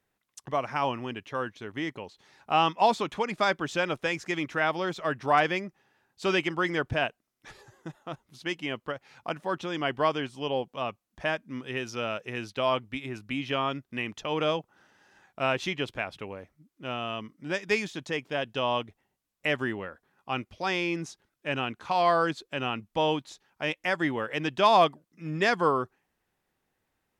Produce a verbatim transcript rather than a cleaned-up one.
about how and when to charge their vehicles. Um, also, twenty-five percent of Thanksgiving travelers are driving so they can bring their pet. Speaking of, pre- unfortunately, my brother's little uh, pet, his uh, his dog, his Bichon named Toto, uh, she just passed away. Um, they, they used to take that dog everywhere, on planes and on cars and on boats, I mean, everywhere. And the dog never